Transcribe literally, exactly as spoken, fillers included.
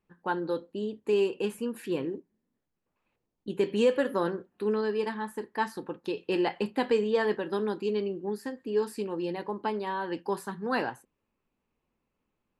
Cuando a ti te es infiel y te pide perdón, tú no debieras hacer caso porque el- esta pedida de perdón no tiene ningún sentido si no viene acompañada de cosas nuevas.